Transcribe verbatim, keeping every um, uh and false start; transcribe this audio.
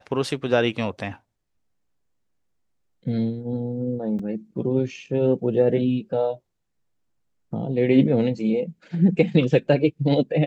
पुरुष ही पुजारी क्यों होते हैं? हम्म, नहीं भाई, पुरुष पुजारी का, हाँ लेडीज भी होनी चाहिए। कह नहीं सकता कि क्यों होते